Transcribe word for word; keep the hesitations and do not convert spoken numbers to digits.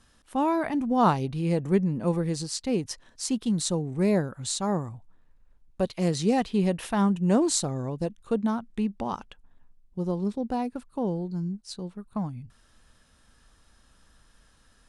Far and wide he had ridden over his estates, seeking so rare a sorrow, but as yet he had found no sorrow that could not be bought with a little bag of gold and silver coin.